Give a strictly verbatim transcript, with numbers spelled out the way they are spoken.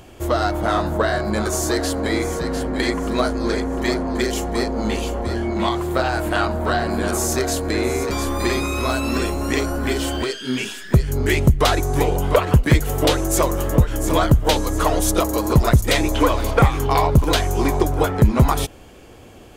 Five, I'm riding in a six speed. Big blunt lit, big bitch with me. Mark five, I'm riding in a six speed. Big blunt lit, big bitch with me. Big body blow, big forty total. Blunt roller, cone stuffer, look like Danny Glover. All black, lethal weapon on my